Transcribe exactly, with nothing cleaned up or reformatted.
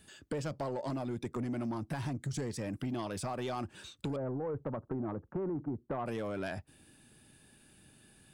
pesäpalloanalyytikko nimenomaan tähän kyseiseen finaalisarjaan. Tulee loistavat finaalit, kelikin tarjoilee.